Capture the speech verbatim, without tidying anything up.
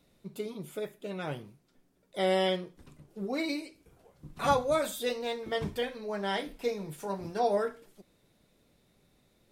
nineteen fifty-nine. And we, I was in Edmonton when I came from North.